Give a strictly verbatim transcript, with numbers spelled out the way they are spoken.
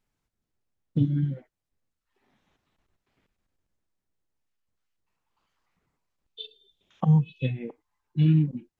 Hmm, oke. Hmm.